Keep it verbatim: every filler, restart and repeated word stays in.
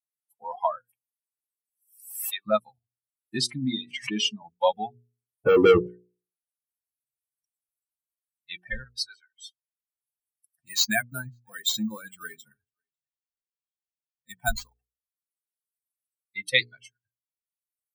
or heart. A level. This can be a traditional bubble or loop. A pair of scissors. A snap knife or a single-edge razor. A pencil. A tape measure.